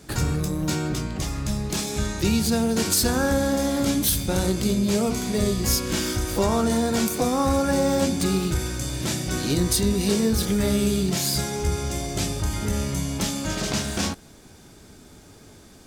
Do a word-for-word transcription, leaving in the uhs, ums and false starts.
Come, these are the times, finding your place, falling and falling deep into His grace.